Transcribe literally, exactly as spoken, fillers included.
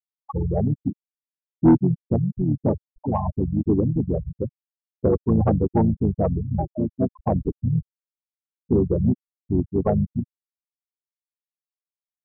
很严肃，几乎全地上挂着一个人的影子，在昏暗的光线下模模糊糊看不清。这人四肢弯曲，